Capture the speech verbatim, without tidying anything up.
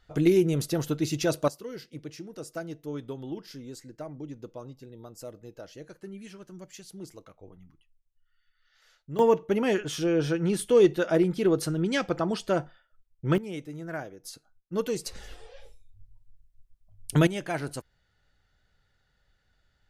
с тем, что ты сейчас построишь, и почему-то станет твой дом лучше, если там будет дополнительный мансардный этаж. Я как-то не вижу в этом вообще смысла какого-нибудь. Но вот, понимаешь, не стоит ориентироваться на меня, потому что мне это не нравится. Ну, то есть, мне кажется,